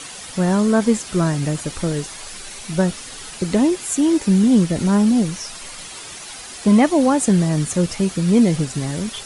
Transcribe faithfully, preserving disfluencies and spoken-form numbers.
Well, love is blind, I suppose, but it don't seem to me that mine is. There never was a man so taken in at his marriage.